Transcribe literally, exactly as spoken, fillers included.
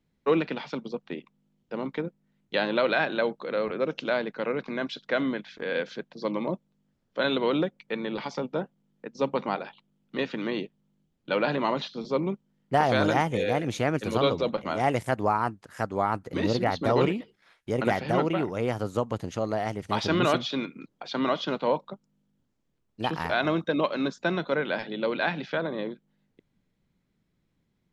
اقول لك اللي حصل بالظبط ايه. تمام كده. يعني لو الأهل لو لو اداره الاهلي قررت انها مش هتكمل في في التظلمات، فانا اللي بقول لك ان اللي حصل ده اتظبط مع الاهلي مية في المية. لو الاهلي ما عملش تظلم لا يا مو ففعلا الاهلي الاهلي آه، مش هيعمل الموضوع تظلم. اتظبط مع الاهلي. الاهلي خد وعد خد وعد انه ماشي يرجع ماشي، ما انا بقول الدوري. لك. ما انا يرجع فاهمك الدوري بقى. وهي هتتظبط ان شاء الله يا اهلي في نهايه عشان ما الموسم. نقعدش عشان ما نقعدش نتوقع. شوف لا انا وانت نق- نستنى قرار الاهلي. لو الاهلي فعلا يعني